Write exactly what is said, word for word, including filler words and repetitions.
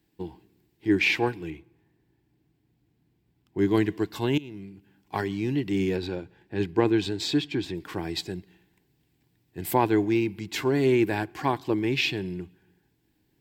here shortly. We're going to proclaim our unity as a as brothers and sisters in Christ. And, and Father, we betray that proclamation